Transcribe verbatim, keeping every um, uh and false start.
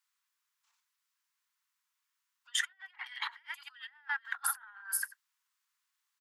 المشكلة الحاجات دي كلها بتأثر على نفسك.